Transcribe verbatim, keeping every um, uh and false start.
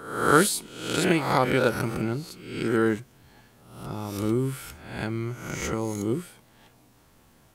First, just make a copy of that component. Either uh, move, M, control, move.